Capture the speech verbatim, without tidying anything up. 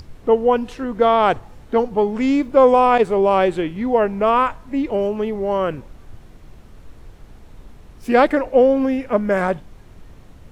the one true God. Don't believe the lies, Eliza. You are not the only one. See, I can only imagine